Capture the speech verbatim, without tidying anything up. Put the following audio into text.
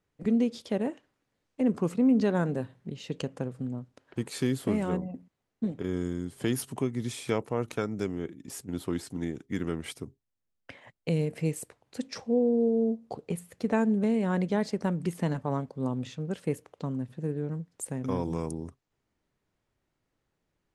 Günde iki kere benim profilim incelendi bir şirket tarafından. Peki şeyi Ve soracağım. yani hı. Ee, Facebook'a giriş yaparken de mi ismini soy ismini girmemiştin? E, Facebook'ta çok eskiden ve yani gerçekten bir sene falan kullanmışımdır. Facebook'tan nefret ediyorum, Allah sevmiyorum. Allah.